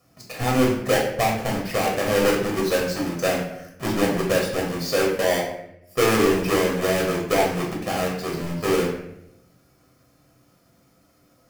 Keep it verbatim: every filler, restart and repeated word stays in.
Can we get back on track? I know that the N C ten was one of the best ones so far. Thoroughly enjoying where they've gone with the characters and the